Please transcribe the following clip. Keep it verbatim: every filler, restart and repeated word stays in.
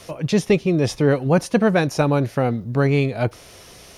Just thinking this through, what's to prevent someone from bringing a